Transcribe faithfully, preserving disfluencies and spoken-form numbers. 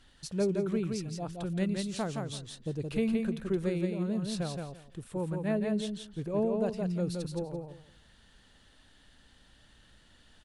slow degrees, and after many struggles, that the king could prevail on himself to form an alliance with all that he most abhorred.